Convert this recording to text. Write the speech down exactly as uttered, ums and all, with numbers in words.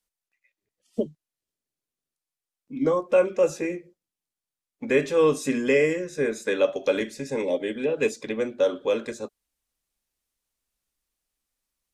No tanto así. De hecho, si lees este, el Apocalipsis en la Biblia, describen tal cual que